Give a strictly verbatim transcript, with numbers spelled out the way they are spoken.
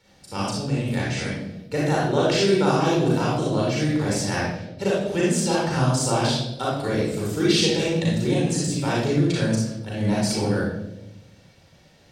Spotswood Manufacturing. Get that luxury vibe without the luxury price tag. Hit up quince.com slash upgrade for free shipping and three sixty-five day returns on your next order.